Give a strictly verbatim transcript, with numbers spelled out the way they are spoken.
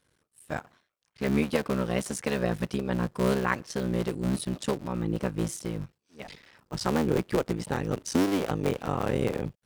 før klamydia og gonorrhea, så skal det være, fordi man har gået lang tid med det uden symptomer, og man ikke har vidst det jo. Ja. Og så har man jo ikke gjort det, vi snakkede om tidligere, med at, øh,